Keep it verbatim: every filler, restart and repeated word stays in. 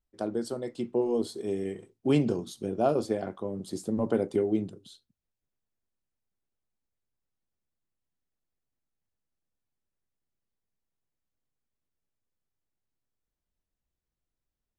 tal vez son equipos eh, Windows, ¿verdad? O sea, con sistema operativo Windows.